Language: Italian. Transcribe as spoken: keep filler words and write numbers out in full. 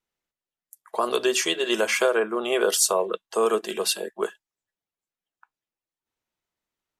Quando decide di lasciare l'Universal, Dorothy lo segue.